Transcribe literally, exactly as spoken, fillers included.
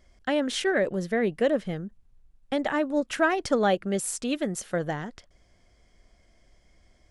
I am sure it was very good of him, and I will try to like Miss Stevens for that.